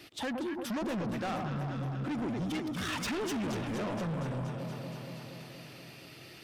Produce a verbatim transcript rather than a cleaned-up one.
잘 둘러댄 겁니다. 그리고 이게 가장 중요해요.